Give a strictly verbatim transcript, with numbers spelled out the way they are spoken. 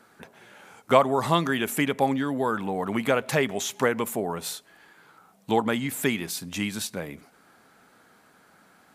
God, we're hungry to feed upon your word, Lord, and we got a table spread before us. Lord, may you feed us in Jesus' name.